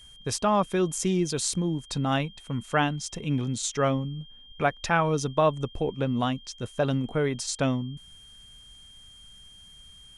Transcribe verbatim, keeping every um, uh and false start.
The star-filled seas are smooth tonight, from France to England strown, black towers above the Portland light, the felon-quarried stone.